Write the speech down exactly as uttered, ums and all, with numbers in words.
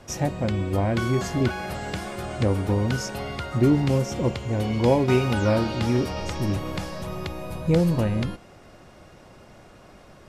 happen while you sleep. Your bones do most of the going while you sleep. Your brain